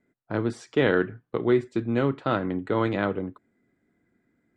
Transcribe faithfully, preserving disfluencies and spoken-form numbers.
I was scared, but wasted no time in going out and